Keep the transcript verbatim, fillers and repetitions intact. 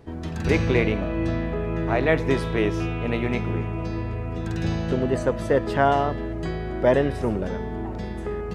Brick cladding highlights this space in a unique way. तो मुझे सबसे अच्छा पेरेंट्स रूम लगा।